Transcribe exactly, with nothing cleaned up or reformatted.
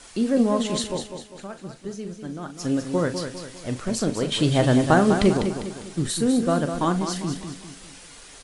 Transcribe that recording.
Even while she spoke, Trot was busy with the knots in the cords, and presently she had unbound Tiggle, who soon got upon his feet.